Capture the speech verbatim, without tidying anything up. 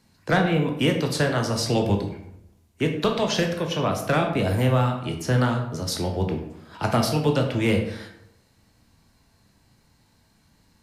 Pravím, je to cena za slobodu. Je toto všetko, čo vás trápi a hnevá, je cena za slobodu. A tá sloboda tu je.